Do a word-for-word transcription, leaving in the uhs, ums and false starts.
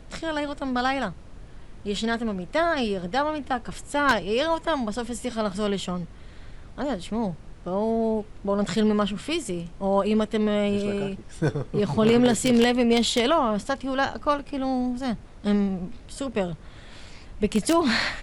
התחילה להעיר אותם בלילה. היא ישנה במיטה, היא ירדה במיטה, קפצה, היא העירה אותם, בסוף הצליחה לחזור לישון. רגע, תשמעו, בואו, בואו נתחיל ממשהו פיזי, או אם אתם יכולים לשים לב אם יש, לא, עשיתי אולי, הכל כאילו, זה, הם סופר. בקיצור,